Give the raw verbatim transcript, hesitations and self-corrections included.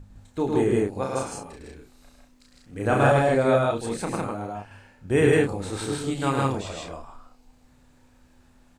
とベーコンが挟まっている。目玉焼きがお月様ならベーコンすすきなのかしら。